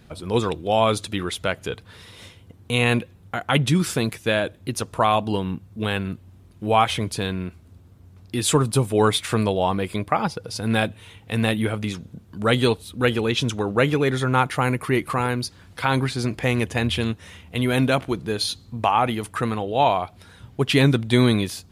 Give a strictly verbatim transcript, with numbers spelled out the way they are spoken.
And those are laws to be respected. And I, I do think that it's a problem when Washington is sort of divorced from the lawmaking process, and that and that you have these regul- regulations where regulators are not trying to create crimes, Congress isn't paying attention, and you end up with this body of criminal law. What you end up doing is